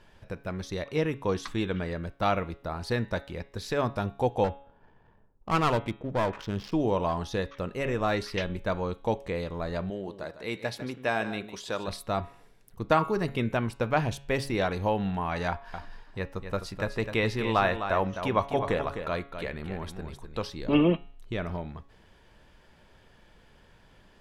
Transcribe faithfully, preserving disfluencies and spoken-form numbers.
Että tämmöisiä erikoisfilmejä me tarvitaan sen takia, että se on tämän koko analogikuvauksen suola on se, että on erilaisia, mitä voi kokeilla ja muuta. Että ei tässä mitään niinku sellaista, kun tämä on kuitenkin tämmöistä vähän spesiaalihommaa ja, ja tota, sitä tekee sillä lailla, että on kiva kokeilla kaikkia, niin mun mielestä niinku tosiaan mm-hmm. hieno homma.